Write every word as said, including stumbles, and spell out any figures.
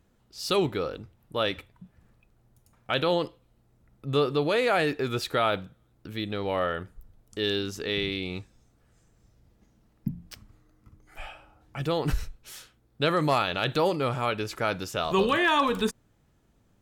so good. Like, I don't... The, the way I describe Vie Noire is a... I don't... Never mind. I don't know how I describe this album. The way I would describe...